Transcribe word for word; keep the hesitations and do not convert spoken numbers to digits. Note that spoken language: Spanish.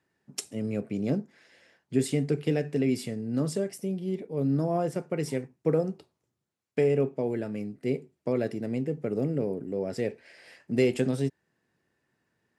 En mi opinión, yo siento que la televisión no se va a extinguir o no va a desaparecer pronto, pero paulatinamente, paulatinamente, perdón, lo, lo va a hacer. De hecho, no sé